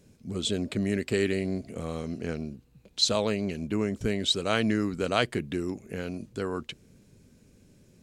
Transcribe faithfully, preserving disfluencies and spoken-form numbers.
was in communicating um, and selling and doing things that I knew that I could do, and there were t-